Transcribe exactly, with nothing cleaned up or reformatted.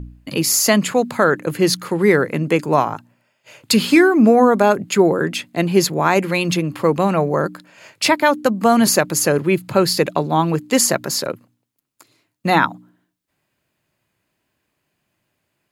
a central part of his career in big law. To hear more about George and his wide-ranging pro bono work, check out the bonus episode we've posted along with this episode. Now,